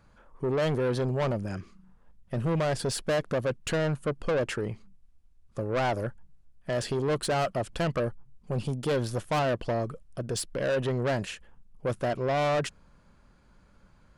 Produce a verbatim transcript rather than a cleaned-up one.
who lingers in one of them, and whom I suspect of a turn for poetry, the rather, as he looks out of temper when he gives the fire-plug a disparaging wrench with that large